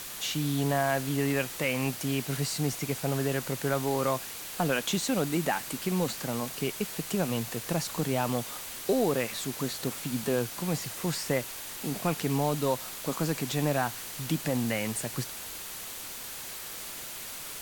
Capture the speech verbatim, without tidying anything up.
Cina, video divertenti, professionisti che fanno vedere il proprio lavoro. Allora, ci sono dei dati che mostrano che effettivamente trascorriamo ore su questo feed, come se fosse in qualche modo qualcosa che genera dipendenza. Questo